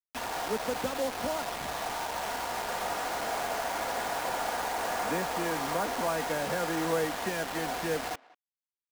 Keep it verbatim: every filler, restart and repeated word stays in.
with the double clutch. This is much like a heavyweight championship.